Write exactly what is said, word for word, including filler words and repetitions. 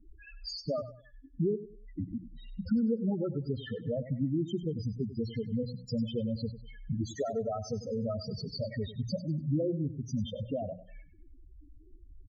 So, you kind of know what the district, right? Because you research it as a big district, most potential, most of the stratigraphics, A-graphics, et cetera. Low potential, I get it.